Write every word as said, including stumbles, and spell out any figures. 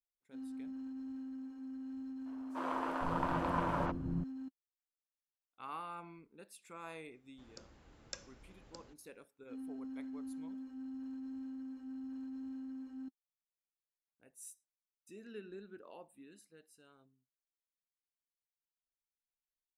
Try this again. Um, let's try the uh, repeated mode instead of the forward backwards mode. That's still a little bit obvious. Let's um